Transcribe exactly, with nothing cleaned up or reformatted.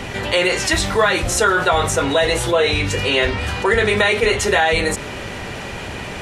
And it's just great served on some lettuce leaves, and we're going to be making it today. And it's